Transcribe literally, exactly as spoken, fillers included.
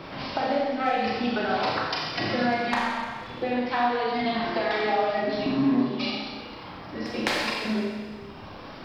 But this is ready to keep it up. So right now, we have a television and a stereo and everything.